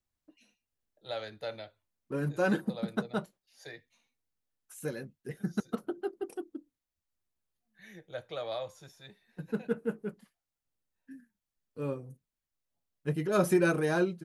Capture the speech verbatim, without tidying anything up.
La ventana. ¿La Es ventana? cierto, la ventana. Sí, Excelente. sí. La has clavado, sí, sí. Oh. Es que claro, si era real,